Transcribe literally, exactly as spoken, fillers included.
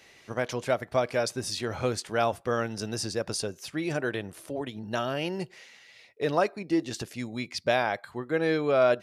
Perpetual Traffic Podcast. This is your host, Ralph Burns, and this is episode three forty-nine. And like we did just a few weeks back, we're going to uh,